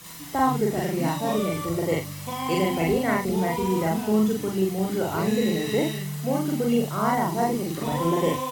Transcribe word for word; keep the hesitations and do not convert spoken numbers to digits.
தாக்குதல் தரவியாக அறிவித்துள்ளது. இதன்படி நாட்டின் வட்டி வீதம் மூன்று புள்ளி மூன்று ஐந்திலிருந்து மூன்று புள்ளி ஆறாக அதிகரிக்கப்பட்டுள்ளது.